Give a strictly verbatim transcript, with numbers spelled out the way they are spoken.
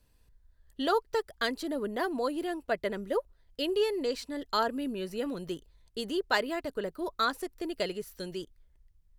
లోక్తక్ అంచున ఉన్న మోయిరాంగ్ పట్టణంలో ఇండియన్ నేషనల్ ఆర్మీ మ్యూజియం ఉంది, ఇది పర్యాటకులకు ఆసక్తిని కలిగిస్తుంది.